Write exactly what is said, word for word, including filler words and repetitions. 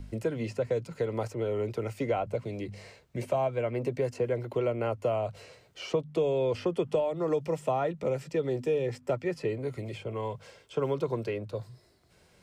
intervista, che ha detto che il master è veramente una figata, quindi mi fa veramente piacere anche quella nata sotto sottotono, low profile, però effettivamente sta piacendo e quindi sono, sono molto contento.